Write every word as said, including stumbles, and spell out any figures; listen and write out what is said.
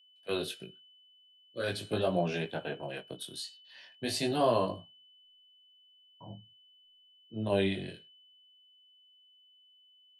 Heu, tu peux ouais, tu peux en manger carrément, il y a pas de souci. Mais sinon non, il